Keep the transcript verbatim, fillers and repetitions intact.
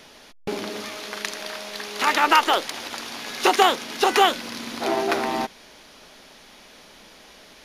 高松！小郑，小郑！